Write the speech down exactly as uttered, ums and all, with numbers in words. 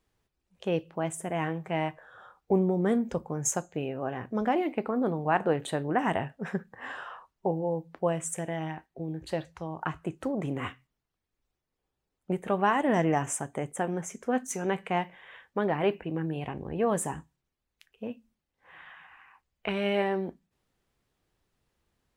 Che può essere anche un momento consapevole, magari anche quando non guardo il cellulare, o può essere una certa attitudine di trovare la rilassatezza in una situazione che magari prima mi era noiosa, ok? E